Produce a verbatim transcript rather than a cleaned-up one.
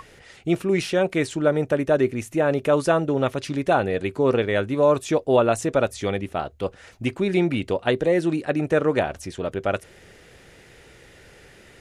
Influisce anche sulla mentalità dei cristiani, causando una facilità nel ricorrere al divorzio o alla separazione di fatto. Di qui l'invito ai presuli ad interrogarsi sulla preparazione